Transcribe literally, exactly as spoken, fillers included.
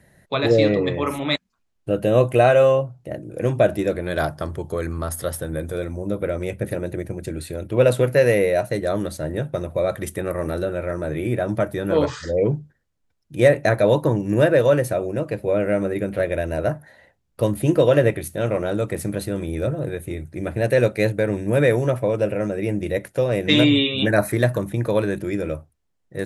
¿Cuál ha sido tu mejor Pues momento? lo tengo claro. que Era un partido que no era tampoco el más trascendente del mundo, pero a mí especialmente me hizo mucha ilusión. Tuve la suerte de hace ya unos años, cuando jugaba Cristiano Ronaldo en el Real Madrid, ir a un partido en el Uf, Bernabéu y él acabó con nueve goles a uno, que jugaba el Real Madrid contra el Granada, con cinco goles de Cristiano Ronaldo, que siempre ha sido mi ídolo. Es decir, imagínate lo que es ver un nueve uno a favor del Real Madrid en directo en unas sí, primeras filas con cinco goles de tu ídolo.